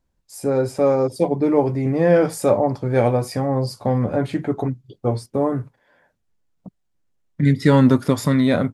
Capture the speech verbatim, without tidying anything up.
Ça, ça sort de l'ordinaire, ça entre vers la science, comme, un petit peu comme docteur Stone. Même si en docteur Stone, il y a un